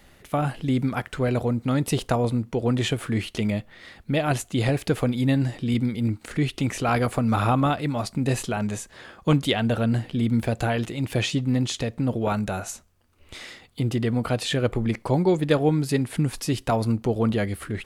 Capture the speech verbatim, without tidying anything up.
Etwa leben aktuell rund neunzigtausend burundische Flüchtlinge. Mehr als die Hälfte von ihnen leben im Flüchtlingslager von Mahama im Osten des Landes und die anderen leben verteilt in verschiedenen Städten Ruandas. In die Demokratische Republik Kongo wiederum sind fünfzigtausend Burundier geflüchtet.